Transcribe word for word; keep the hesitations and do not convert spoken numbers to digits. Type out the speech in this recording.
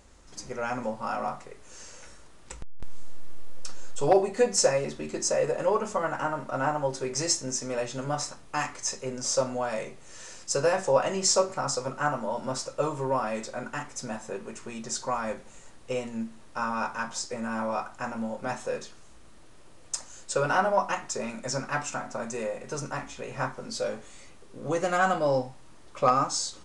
particular animal hierarchy. So what we could say is we could say that in order for an, anim an animal to exist in the simulation, it must act in some way. So therefore, any subclass of an animal must override an act method, which we describe in our, abs in our animal method. So an animal acting is an abstract idea. It doesn't actually happen. So with an animal class,